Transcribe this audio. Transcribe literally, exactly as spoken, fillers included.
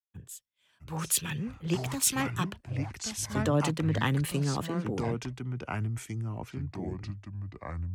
Bootsmann, leg das mal ab. Sie deutete mit einem Finger auf den Boden.